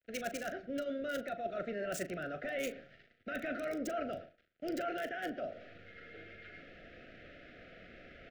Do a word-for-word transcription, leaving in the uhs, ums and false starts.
di mattina non manca poco alla fine della settimana, ok? Manca ancora un giorno! Un giorno è tanto!